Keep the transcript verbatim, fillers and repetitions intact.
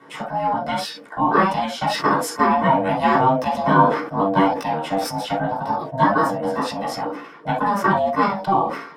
そのような信仰を相手にしか使えないメディア論的な問題点を抽出してくることがまず難しいんですよ。で、これをさらに言い換えると、